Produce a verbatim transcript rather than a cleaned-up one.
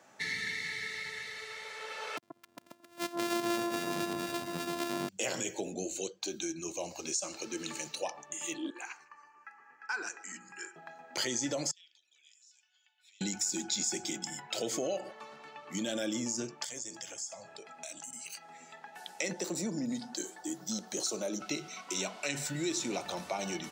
R D Congo vote de novembre-décembre deux mille vingt-trois est là. À la une, présidentielle congolaise, Félix Tshisekedi, trop fort, une analyse très intéressante à lire. Interview minute de dix personnalités ayant influé sur la campagne du